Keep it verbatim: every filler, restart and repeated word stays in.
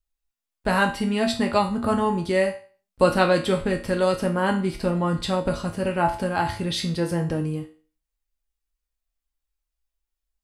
به هم‌تیمیاش نگاه میکنه و میگه با توجه به اطلاعات من ویکتور مانچا به خاطر رفتار اخیرش اینجا زندانیه.